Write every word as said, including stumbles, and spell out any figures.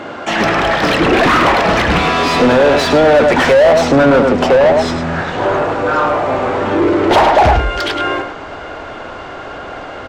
Smooth, smooth at the kiss, smooth at the kiss.